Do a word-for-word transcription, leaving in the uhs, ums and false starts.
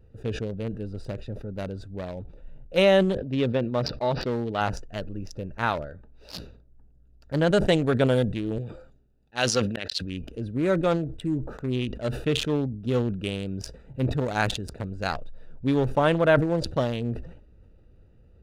official event, there's a section for that as well. And the event must also last at least an hour. Another thing we're going to do as of next week is we are going to create official guild games until Ashes comes out. We will find what everyone's playing